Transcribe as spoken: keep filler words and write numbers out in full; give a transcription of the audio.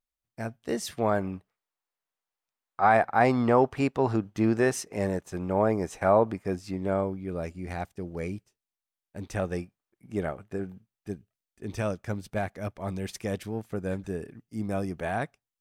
Now this one, I I know people who do this, and it's annoying as hell because you know you like you have to wait until they you know the the until it comes back up on their schedule for them to email you back.